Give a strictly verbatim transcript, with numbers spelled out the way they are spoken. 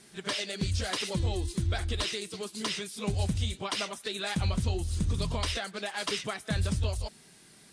If an enemy tried to oppose, back in the days I was moving slow off key, but now I stay light on my toes, cause I can't stand for the average bystander starts off.